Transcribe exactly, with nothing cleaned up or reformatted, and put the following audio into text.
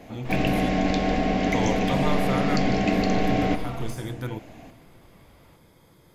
ممكن تفيد. طورتها فعلا ممكن تبقى حاجة كويسة جدا.